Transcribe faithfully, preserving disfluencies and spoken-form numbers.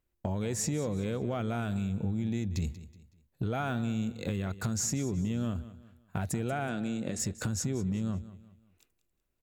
ọ̀rẹ́ sí ọ̀rẹ́ wà láàrin orílẹ̀-èdè, láàrin ẹ̀yà kan sí òmíràn àti láàrin ẹ̀sìn kan sí òmíràn.